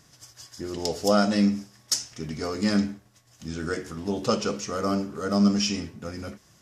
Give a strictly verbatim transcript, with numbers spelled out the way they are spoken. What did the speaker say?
Give it a little flattening. Good to go again. These are great for little touch-ups right on right on the machine. Don't even